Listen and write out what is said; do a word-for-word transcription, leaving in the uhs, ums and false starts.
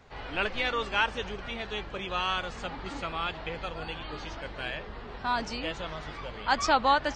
लड़कियां रोजगार से जुड़ती हैं तो एक परिवार, सब कुछ, समाज बेहतर होने की कोशिश करता है। हाँ जी। कैसा महसूस कर रही हैं? अच्छा, बहुत अच्छा।